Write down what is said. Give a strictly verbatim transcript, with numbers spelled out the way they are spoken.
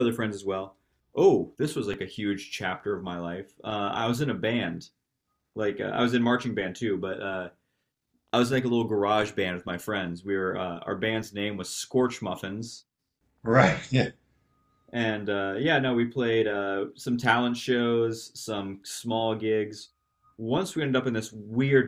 other friends as well. Oh, this was like a huge chapter of my life. Uh, I was in a band. Like, uh, I was in marching band too, but uh, I was like a little garage band with my friends. We were, uh, our band's name was Scorch Muffins. Right, yeah. And uh, yeah, no, we played uh, some talent shows, some small gigs. Once we ended up in this weird